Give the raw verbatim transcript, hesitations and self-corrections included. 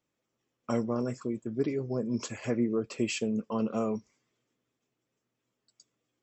Ironically, the video went into heavy rotation on O.